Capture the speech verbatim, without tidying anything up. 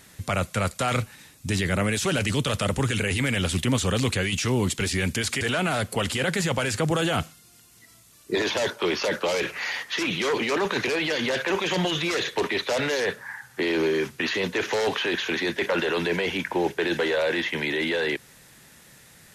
para tratar de llegar a Venezuela. Digo tratar porque el régimen en las últimas horas lo que ha dicho, expresidente, es que celan a cualquiera que se aparezca por allá. Exacto, exacto. A ver, sí, yo yo lo que creo, ya ya creo que somos diez, porque están eh, eh, presidente Fox, expresidente Calderón de México, Pérez Valladares y Mireya de